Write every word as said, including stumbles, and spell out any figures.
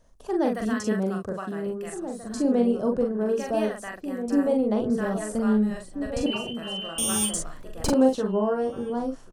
Can there be too many perfumes, too many open rosebuds, too many nightingales singing, too, too much aurora in life?